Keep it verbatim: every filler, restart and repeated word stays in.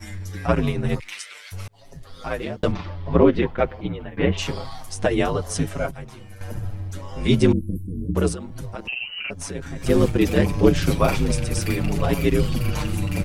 Орлиное гнездо. А рядом, вроде как и ненавязчиво, стояла цифра один. Видимо, таким образом администрация хотела придать больше важности своему лагерю.